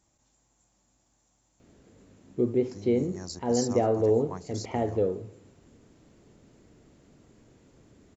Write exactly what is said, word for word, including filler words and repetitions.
Rubinstein, Alain Delon, and Pezzo.